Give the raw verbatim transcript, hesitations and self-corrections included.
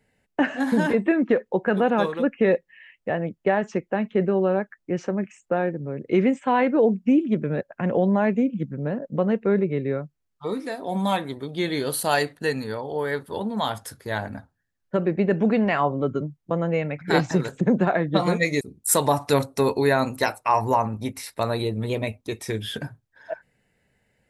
Dedim ki o kadar Çok doğru. haklı ki yani gerçekten kedi olarak yaşamak isterdim böyle. Evin sahibi o değil gibi mi? Hani onlar değil gibi mi? Bana hep öyle geliyor. Öyle onlar gibi giriyor, sahipleniyor. O ev onun artık yani. Tabii bir de bugün ne avladın? Bana ne yemek Ha, evet. vereceksin der Bana gibi. ne gel sabah dörtte uyan, gel avlan, git bana gelme yemek getir.